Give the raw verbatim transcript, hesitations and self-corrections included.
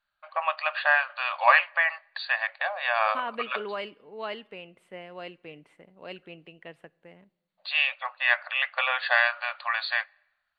का मतलब शायद ऑयल पेंट से है क्या, या हाँ बिल्कुल, अलग? ऑयल ऑयल पेंट से है, ऑयल पेंट से ऑयल पेंटिंग कर सकते हैं। जी, क्योंकि एक्रिलिक कलर शायद थोड़े से